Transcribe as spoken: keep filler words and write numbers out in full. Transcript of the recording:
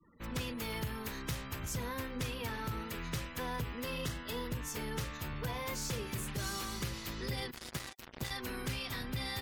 me new, turn me on, put me into where she's gone. Live memory I